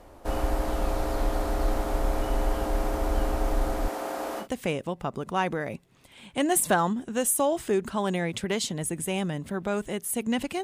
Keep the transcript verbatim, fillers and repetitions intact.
The Fayetteville Public Library. In this film, the soul food culinary tradition is examined for both its significance